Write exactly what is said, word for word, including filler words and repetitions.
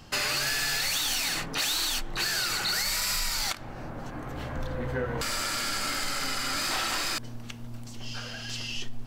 Be careful.